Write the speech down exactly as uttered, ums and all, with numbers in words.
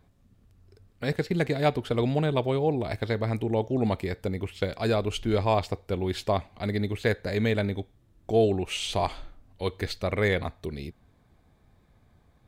No ehkä silläkin ajatuksella, kun monella voi olla ehkä se vähän tuloa kulmakin, että niinku se ajatus työhaastatteluista, ainakin niinku se, että ei meillä niinku koulussa oikeastaan reenattu niitä.